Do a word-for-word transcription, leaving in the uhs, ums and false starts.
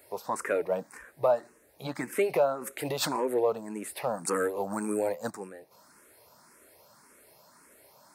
Well, code, right? But you can think of conditional overloading in these terms, or, or when we want to implement.